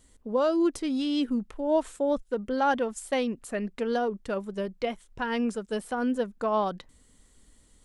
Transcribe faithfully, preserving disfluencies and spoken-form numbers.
Woe to ye who pour forth the blood of saints and gloat over the death pangs of the sons of God.